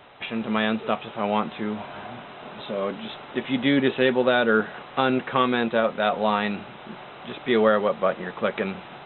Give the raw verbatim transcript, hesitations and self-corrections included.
into my unstuffed if I want to. So just if you do disable that or uncomment out that line, just be aware of what button you're clicking.